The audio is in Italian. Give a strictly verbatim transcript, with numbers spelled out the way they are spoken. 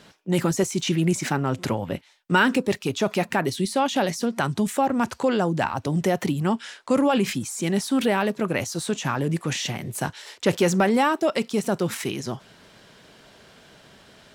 nei consessi civili si fanno altrove, ma anche perché ciò che accade sui social è soltanto un format collaudato, un teatrino con ruoli fissi e nessun reale progresso sociale o di coscienza. C'è chi è sbagliato e chi è stato offeso.